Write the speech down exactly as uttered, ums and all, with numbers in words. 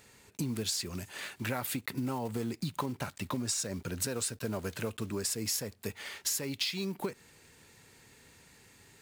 in versione graphic novel. I contatti come sempre zero sette nove tre otto due sei sette sei cinque.